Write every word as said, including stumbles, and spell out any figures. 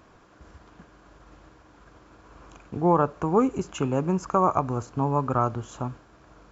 город твой из челябинского областного градуса